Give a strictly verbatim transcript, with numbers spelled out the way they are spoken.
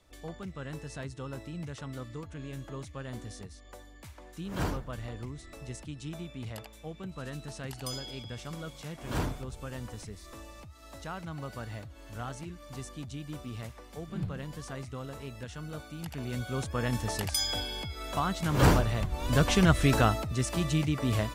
Open पैरेंथेसाइज dollar तीन दशमलव दो ट्रिलियन क्लोज पैरेंथेसिस। तीन नंबर पर है रूस, जिसकी जीडीपी है ओपन पैरेंथेसाइज डॉलर एक दशमलव छह ट्रिलियन क्लोज पैरेंथेसिस। चार नंबर पर है ब्राजील, जिसकी जीडीपी है ओपन पैरेंथेसाइज डॉलर एक दशमलव तीन ट्रिलियन क्लोज पैरेंथेसिस। पाँच नंबर पर है दक्षिण अफ्रीका, जिसकी जीडीपी है